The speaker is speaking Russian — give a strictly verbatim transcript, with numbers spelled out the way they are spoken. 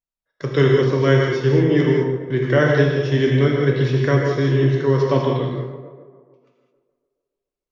который посылается всему миру при каждой очередной ратификации Римского статута.